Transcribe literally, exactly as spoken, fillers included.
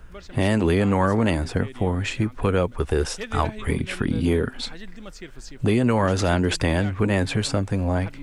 And Leonora would answer, for she put up with this outrage for years. Leonora, as I understand, would answer something like,